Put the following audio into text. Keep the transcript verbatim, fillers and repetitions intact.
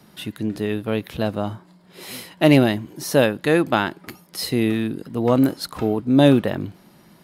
you can do. Very clever. Anyway, so go back to the one that's called modem.